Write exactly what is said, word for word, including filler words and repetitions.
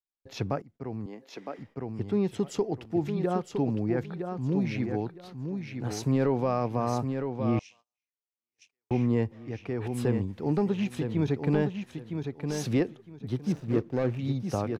Třeba i pro mě, třeba i pro mě. Je to něco, co odpovídá něco, co tomu, odpovídá jak tomu, můj život, jak můj život nasměrovává, nasměrovává mě, jakého chce mít. On tam totiž předtím řekne, předtím řekne svět, děti světla žijí tak,